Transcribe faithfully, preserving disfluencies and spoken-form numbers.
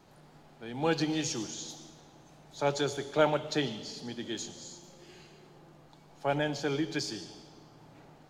The emerging issues, such as the climate change mitigations, financial literacy,